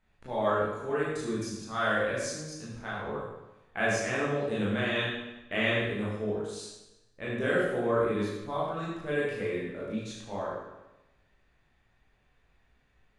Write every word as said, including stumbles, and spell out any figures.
part according to its entire essence and power, as animal in a man and in a horse, and therefore it is properly predicated of each part.